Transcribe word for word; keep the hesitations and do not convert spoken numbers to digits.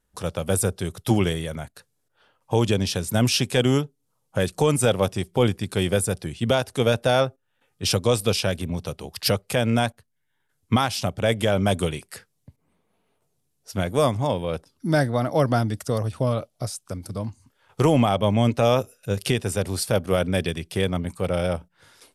a vezetők túléljenek. Ha ugyanis ez nem sikerül, ha egy konzervatív politikai vezető hibát követel, és a gazdasági mutatók csökkennek, másnap reggel megölik. Ez megvan? Hol volt? Megvan. Orbán Viktor, hogy hol, azt nem tudom. Rómában mondta kétezer-húsz. február negyedikén, amikor a